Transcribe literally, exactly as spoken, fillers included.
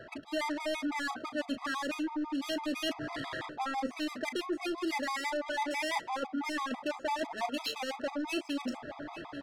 चाहे मैं आपको जो दिखा रही हूँ ये मेरे सीड कटिंग से ही लगाया हुआ है और मैं आपके साथ आगे शेयर करूंगी सीड